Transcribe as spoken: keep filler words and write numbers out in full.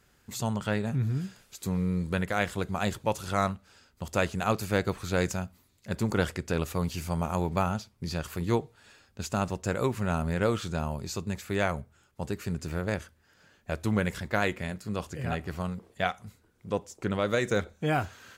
omstandigheden. Mm-hmm. Dus toen ben ik eigenlijk mijn eigen pad gegaan. Nog een tijdje in de autoverkoop gezeten. En toen kreeg ik het telefoontje van mijn oude baas. Die zegt van, joh, er staat wat ter overname in Roosendaal. Is dat niks voor jou? Want ik vind het te ver weg. Ja, toen ben ik gaan kijken. En toen dacht ik ja. in één keer van, ja, dat kunnen wij beter. Ja.